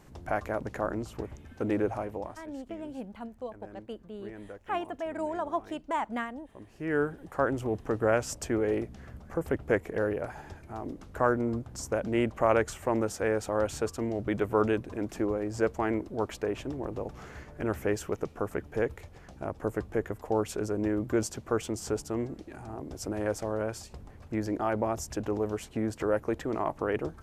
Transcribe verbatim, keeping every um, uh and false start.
pack out the cartons with the needed high velocity. อันนี้ก็ยังเห็นทำตัวปกติดีใครจะไปรู้หรอว่าเขาคิดแบบนั้น From here, cartons will progress to a perfect pick area. Um, cartons that need products from this A S R S system will be diverted into a Zipline workstation where they'll interface with the perfect pick. Uh, perfect pick, of course, is a new goods-to-person system. Um, it's an A S R S using iBots to deliver S K Us directly to an operator.